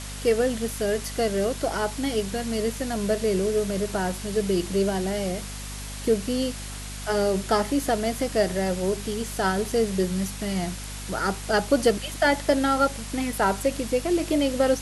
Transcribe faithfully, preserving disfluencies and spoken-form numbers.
केवल रिसर्च कर रहे हो तो आप ना एक बार मेरे से नंबर ले लो, जो मेरे पास में जो बेकरी वाला है, क्योंकि काफ़ी समय से कर रहा है वो, तीस साल से इस बिज़नेस में है। आप आपको जब भी स्टार्ट करना होगा आप अपने हिसाब से कीजिएगा, लेकिन एक बार